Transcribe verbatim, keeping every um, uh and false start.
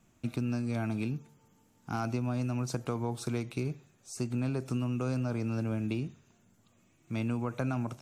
ാണെങ്കിൽ ആദ്യമായി നമ്മൾ set top ബോക്സിലേക്ക് സിഗ്നൽ എത്തുന്നുണ്ടോ എന്നറിയുന്നതിന് വേണ്ടി മെനു ബട്ടൺ അമർത്തി